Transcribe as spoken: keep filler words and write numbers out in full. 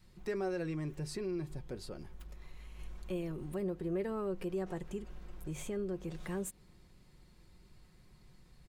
tema de la alimentación en estas personas? Eh, bueno, primero quería partir diciendo que el cáncer